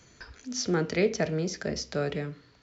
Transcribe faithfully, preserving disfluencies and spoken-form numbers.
смотреть армейская история